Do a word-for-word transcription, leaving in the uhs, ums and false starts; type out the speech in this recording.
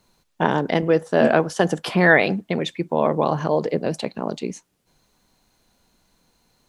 um, and with a, a sense of caring in which people are well held in those technologies.